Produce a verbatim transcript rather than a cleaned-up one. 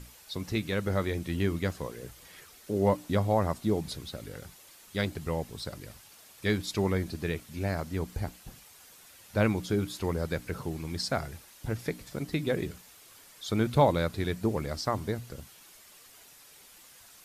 Som tiggare behöver jag inte ljuga för er. Och jag har haft jobb som säljare. Jag är inte bra på att sälja. Jag utstrålar ju inte direkt glädje och pepp. Däremot så utstrålar jag depression och misär. Perfekt för en tiggare ju. Så nu talar jag till ett dåliga samvete.